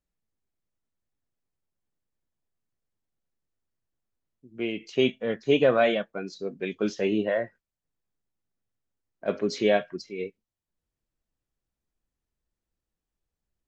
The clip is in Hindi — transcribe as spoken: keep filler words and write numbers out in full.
भी ठीक ठीक है भाई, आपका आंसर बिल्कुल सही है। अब पूछिए, आप पूछिए।